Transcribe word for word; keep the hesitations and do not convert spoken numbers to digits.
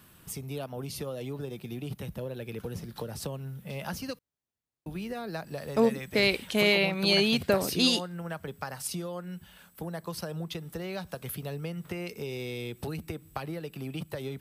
sin duda Mauricio Dayub del Equilibrista, esta obra a la que le pones el corazón. Eh, ¿Ha sido tu vida? La, la, la, uh, la, qué qué miedito. Una y una preparación, fue una cosa de mucha entrega hasta que finalmente eh, pudiste parir al Equilibrista y hoy